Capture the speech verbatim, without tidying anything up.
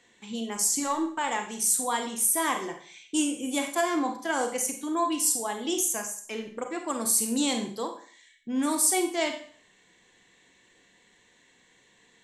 imaginación para visualizarla. Y ya está demostrado que si tú no visualizas el propio conocimiento, no se inter